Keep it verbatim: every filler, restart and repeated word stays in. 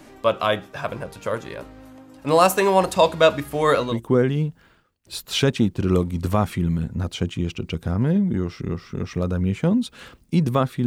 but I haven't had to charge it yet. And the last thing I want to talk about before a little... Prequeli. Z trzeciej trylogii dwa filmy, na trzeci jeszcze czekamy, już, już, już lada miesiąc, i dwa filmy